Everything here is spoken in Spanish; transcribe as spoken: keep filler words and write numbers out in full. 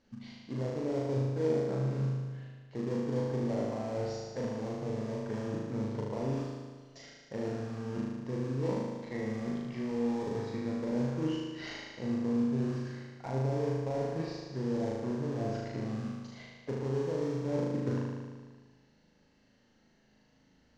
Y la de la tercera también, que yo creo que es la más hermosa de lo que es nuestro país. Eh, te digo que yo resido en Veracruz, entonces hay varias partes de Veracruz en las que te puedes orientar y te